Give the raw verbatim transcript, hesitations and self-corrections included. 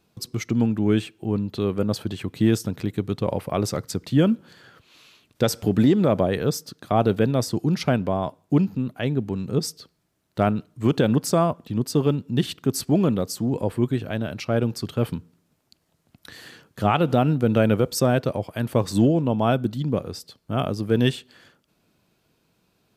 Bestimmung durch und äh, wenn das für dich okay ist, dann klicke bitte auf alles akzeptieren. Das Problem dabei ist, gerade wenn das so unscheinbar unten eingebunden ist, dann wird der Nutzer, die Nutzerin nicht gezwungen dazu, auch wirklich eine Entscheidung zu treffen. Gerade dann, wenn deine Webseite auch einfach so normal bedienbar ist. Ja, also wenn ich